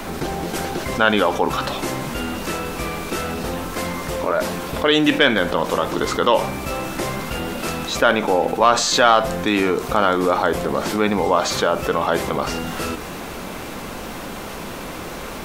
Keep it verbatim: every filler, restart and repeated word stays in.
何が起こるかと。これこれインディペンデントのトラックですけど、下にこうワッシャーっていう金具が入ってます。上にもワッシャーっていうのが入ってます。